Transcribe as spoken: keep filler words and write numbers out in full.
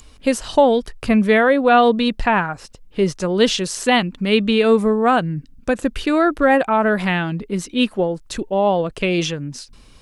His halt can very well be past, his delicious scent may be overrun, but the purebred Otterhound is equal to all occasions.